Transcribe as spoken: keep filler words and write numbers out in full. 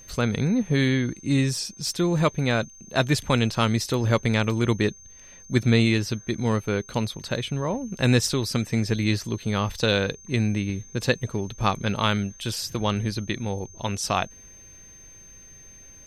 Fleming, who is still helping out, at this point in time, he's still helping out a little bit with me as a bit more of a consultation role. And there's still some things that he is looking after in the, the technical department. I'm just the one who's a bit more on site.